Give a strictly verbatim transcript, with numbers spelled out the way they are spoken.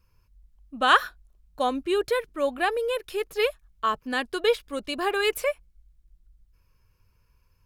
বাহ! কম্পিউটার প্রোগ্রামিংয়ের ক্ষেত্রে আপনার তো বেশ প্রতিভা রয়েছে।